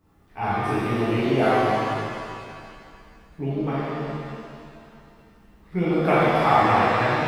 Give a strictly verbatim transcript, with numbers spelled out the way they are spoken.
อ่านสื่อที่นี้ยังรู้ไหมเรื่องมันกลับข่าวใหญ่นะ